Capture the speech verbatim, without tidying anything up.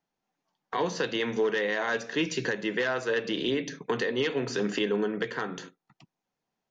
Außerdem wurde er als Kritiker diverser Diät- und Ernährungsempfehlungen bekannt.